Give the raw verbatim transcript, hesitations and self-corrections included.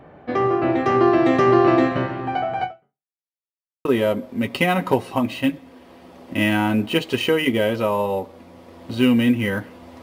A mechanical function, and just to show you guys, I'll zoom in here.